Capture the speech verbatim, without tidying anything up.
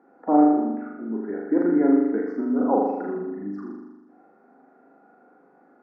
und ungefähr vierteljährlich wechselnde Ausstellungen hinzu.